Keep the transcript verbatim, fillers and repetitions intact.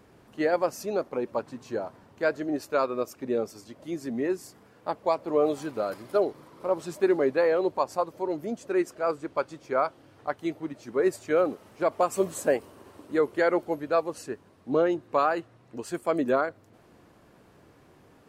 que é a vacina para hepatite A, que é administrada nas crianças de quinze meses a quatro anos de idade. Então, para vocês terem uma ideia, ano passado foram vinte e três casos de hepatite A aqui em Curitiba. Este ano já passam de cem. E eu quero convidar você, mãe, pai, você familiar,